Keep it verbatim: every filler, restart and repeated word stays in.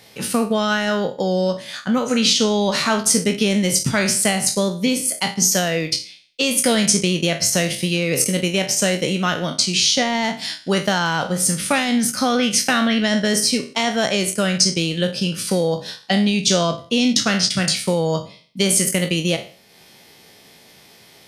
for a while, or I'm not really sure how to begin this process, well, this episode is going to be the episode for you. It's going to be the episode that you might want to share with uh, with some friends, colleagues, family members, whoever is going to be looking for a new job in twenty twenty-four. This is going to be the